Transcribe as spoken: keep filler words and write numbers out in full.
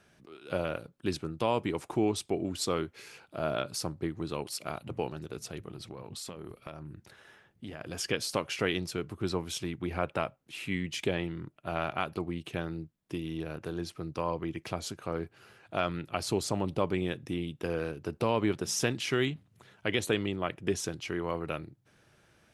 uh, Lisbon derby, of course, but also uh, some big results at the bottom end of the table as well. So, um, yeah, let's get stuck straight into it, because obviously we had that huge game uh, at the weekend, the uh, the Lisbon derby, the Clásico. Um, I saw someone dubbing it the the the derby of the century. I guess they mean like this century rather than